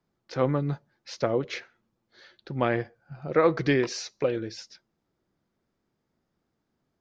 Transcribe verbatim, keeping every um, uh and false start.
Thomen Stauch to my Rock This playlist.